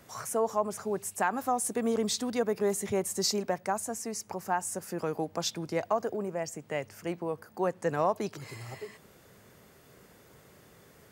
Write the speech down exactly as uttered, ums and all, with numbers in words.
So kann man es kurz zusammenfassen. Bei mir im Studio begrüße ich jetzt den Gilbert Cassassus, Professor für Europastudien an der Universität Freiburg. Guten Abend. Guten Abend.